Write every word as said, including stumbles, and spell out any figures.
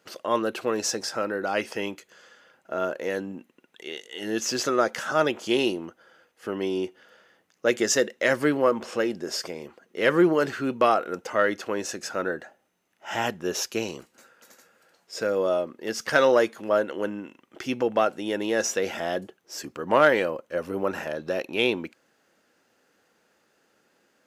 on the twenty-six hundred, I think, uh, and, and it's just an iconic game for me. Like I said, everyone played this game. Everyone who bought an Atari twenty-six hundred had this game. So um, it's kind of like when when people bought the N E S, they had Super Mario. Everyone had that game.